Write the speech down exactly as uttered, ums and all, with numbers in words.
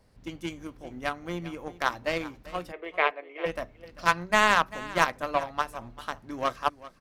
จริง ๆ คือผมยังไม่มีโอกาสได้เข้าใช้บริการอันนี้เลย แต่ครั้งหน้าผมอยากจะลองมาสัมผัสดูอะครับ